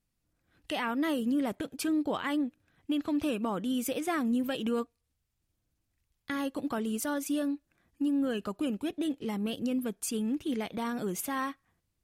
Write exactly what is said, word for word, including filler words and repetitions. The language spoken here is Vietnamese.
Cái áo này như là tượng trưng của anh, nên không thể bỏ đi dễ dàng như vậy được. Ai cũng có lý do riêng, nhưng người có quyền quyết định là mẹ nhân vật chính thì lại đang ở xa.